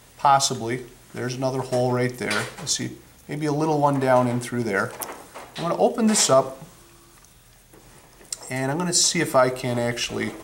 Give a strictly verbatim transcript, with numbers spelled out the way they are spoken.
possibly, there's another hole right there. Let's see, maybe a little one down in through there. I'm going to open this up and I'm going to see if I can actually